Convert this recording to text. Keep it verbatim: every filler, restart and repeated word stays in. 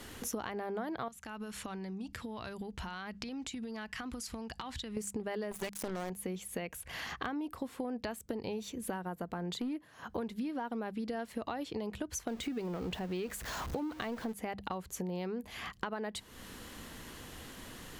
Zu einer neuen Ausgabe von Mikro Europa, dem Tübinger Campusfunk auf der Wüstenwelle sechsundneunzig Komma sechs. Am Mikrofon, das bin ich, Sarah Sabanci, und wir waren mal wieder für euch in den Clubs von Tübingen unterwegs, um ein Konzert aufzunehmen. Aber natürlich